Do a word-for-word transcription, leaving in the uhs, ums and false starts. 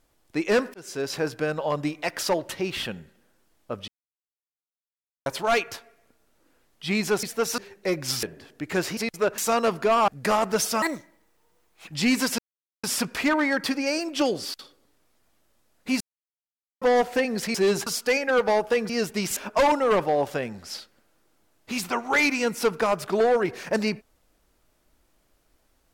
The emphasis has been on the exaltation of Jesus. That's right. Jesus is the Son exalted because he's the Son of God, God the Son. Jesus is superior to the angels. He's of all things. He is the sustainer of all things. He is the owner of all things. He's the radiance of God's glory and the